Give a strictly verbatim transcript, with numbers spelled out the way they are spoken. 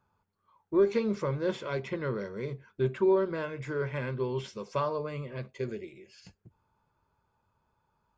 Working from this itinerary, the tour manager handles the following activities.